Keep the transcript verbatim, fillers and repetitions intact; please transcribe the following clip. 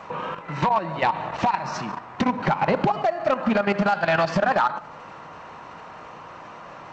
voglia farsi truccare può andare tranquillamente dalle nostre ragazze